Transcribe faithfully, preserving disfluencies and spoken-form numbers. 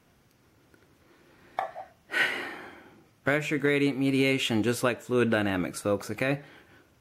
Pressure gradient mediation, just like fluid dynamics, folks, okay?